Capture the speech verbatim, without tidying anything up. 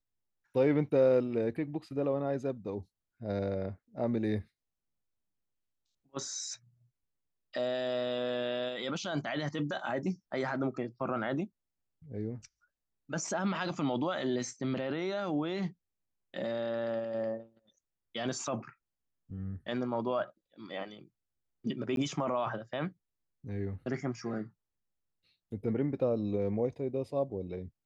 طيب انت الكيك بوكس ده لو انا عايز ابدأه، آه، اعمل ايه؟ بص، آه يا باشا، انت عادي هتبدا عادي، اي حد ممكن يتمرن عادي. ايوه. بس اهم حاجه في الموضوع الاستمراريه و آه يعني الصبر. مم. لان الموضوع يعني ما بيجيش مره واحده، فاهم؟ ايوه. رخم شويه. التمرين بتاع المواي تاي ده صعب ولا ايه؟